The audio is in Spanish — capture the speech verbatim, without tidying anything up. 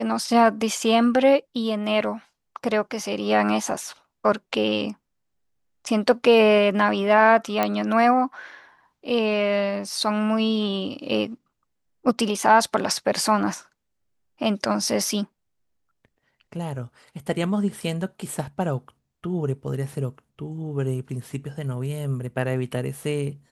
que no sea diciembre y enero. Creo que serían esas, porque siento que Navidad y Año Nuevo eh, son muy eh, utilizadas por las personas. Entonces, sí. Claro, estaríamos diciendo quizás para octubre, podría ser octubre y principios de noviembre, para evitar ese